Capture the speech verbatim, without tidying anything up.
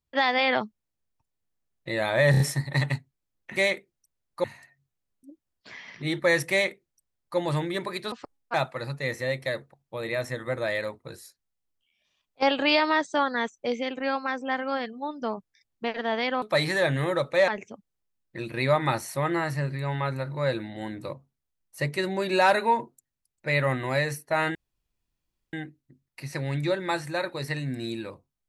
Verdadero. Mira, ves. Que, y pues que, como son bien poquitos, ah, por eso te decía de que podría ser verdadero, pues. El río Amazonas es el río más largo del mundo. ¿Verdadero Los o países de la Unión Europea, falso? el río Amazonas es el río más largo del mundo. Sé que es muy largo, pero no es tan, que según yo el más largo es el Nilo.